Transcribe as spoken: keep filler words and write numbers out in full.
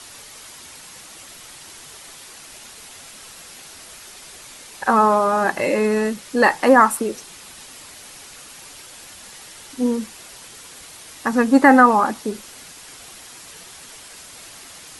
اه إيه، لا، اي عصير. مم. عشان في تنوع اكيد.